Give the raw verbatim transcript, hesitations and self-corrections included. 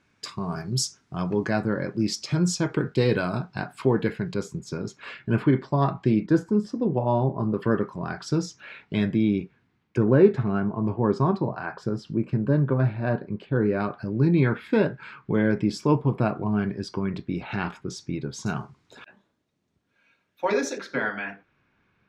times, uh, we'll gather at least ten separate data at four different distances. And if we plot the distance to the wall on the vertical axis and the delay time on the horizontal axis, we can then go ahead and carry out a linear fit where the slope of that line is going to be half the speed of sound. For this experiment,